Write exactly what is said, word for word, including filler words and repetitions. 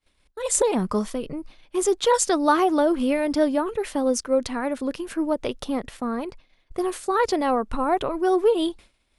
I say, Uncle Phaeton, is it just a lie low here until yonder fellows grow tired of looking for what they can't find, then a flight on our part, or will we?